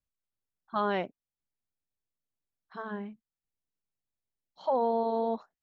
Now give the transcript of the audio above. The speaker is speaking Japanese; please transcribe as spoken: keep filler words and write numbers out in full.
はい。はい。ほー。